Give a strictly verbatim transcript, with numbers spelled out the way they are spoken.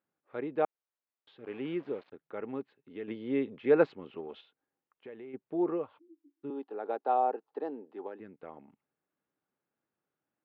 فریدہ یۄس ریلیز ٲسٕکھ کٔرمٕژ ییٚلہِ یہِ جیلس منٛز اوس چلے پوٗرٕ سۭتۍ لگاتار ترٛٮ۪ن دیوالین تام۔